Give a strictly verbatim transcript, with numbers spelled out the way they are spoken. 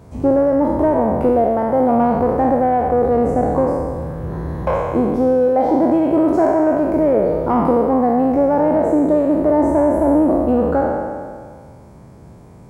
que lo demostraron, que la hermandad es lo más importante para poder realizar cosas y que la gente tiene que luchar por lo que cree, aunque le pongan mil de barreras, siempre hay esperanza de salir y buscar